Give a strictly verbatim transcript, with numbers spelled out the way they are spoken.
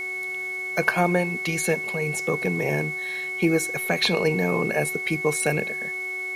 A common, decent, plain-spoken man, he was affectionately known as the People's Senator.